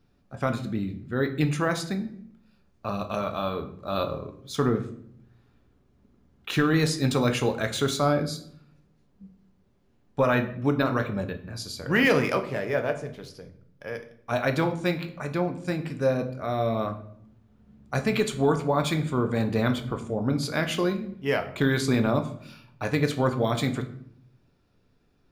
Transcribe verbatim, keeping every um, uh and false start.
I found it to be very interesting, uh, a, a, a sort of curious intellectual exercise, but I would not recommend it necessarily. Really? Okay, yeah, that's interesting. Uh, I, I don't think I don't think that uh, I think it's worth watching for Van Damme's performance. Actually, yeah. Curiously enough, I think it's worth watching for